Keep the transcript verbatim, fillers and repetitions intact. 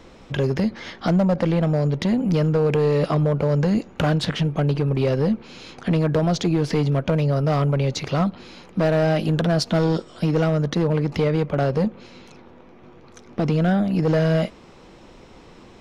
இருக்குது. அந்த மெத்தட்லேயே நம்ம வந்துட்டு எந்த ஒரு அமௌண்ட்டை வந்து டிரான்சாக்ஷன் பண்ணிக்க முடியாது. நீங்கள் டொமஸ்டிக் யூசேஜ் மட்டும் நீங்கள் வந்து ஆன் பண்ணி வச்சுக்கலாம். வேறு இன்டர்நேஷ்னல் இதெல்லாம் வந்துட்டு உங்களுக்கு தேவைப்படாது. பார்த்திங்கன்னா இதில்